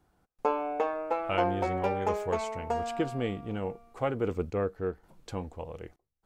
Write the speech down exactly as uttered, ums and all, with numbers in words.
I'm using only the fourth string, which gives me, you know, quite a bit of a darker tone quality.